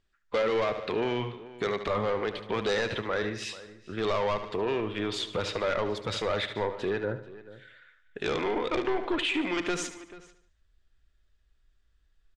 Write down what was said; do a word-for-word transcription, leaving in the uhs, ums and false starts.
qual era o ator, que eu não tava muito por dentro, mas vi lá o ator, vi os personagens, alguns personagens que vão ter, né? Eu não, eu não curti muitas.